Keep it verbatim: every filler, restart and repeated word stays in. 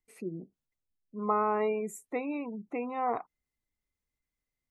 filme. Mas tem tem a